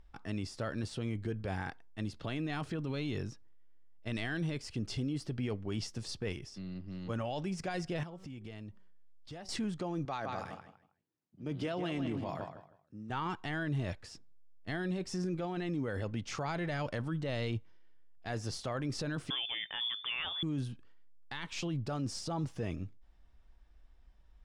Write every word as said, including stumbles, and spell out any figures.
and he's starting to swing a good bat, and he's playing the outfield the way he is, and Aaron Hicks continues to be a waste of space. Mm-hmm. When all these guys get healthy again, guess who's going bye-bye? Miguel, Miguel Andujar, Andujar, not Aaron Hicks. Aaron Hicks isn't going anywhere. He'll be trotted out every day as the starting center fielder who's actually done something